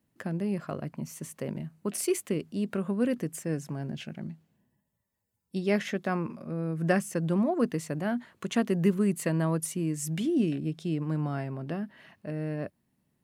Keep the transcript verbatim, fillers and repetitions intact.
Де є халатність в системі? От сісти і проговорити це з менеджерами. І якщо там е, вдасться домовитися, да, почати дивитися на оці збії, які ми маємо, да, е,